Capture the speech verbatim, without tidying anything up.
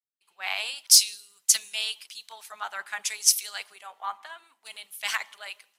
way to to make people from other countries feel like we don't want them, when in fact, like,